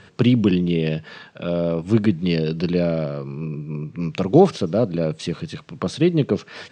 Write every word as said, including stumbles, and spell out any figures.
прибыльнее, выгоднее для торговца, да, для всех этих посредников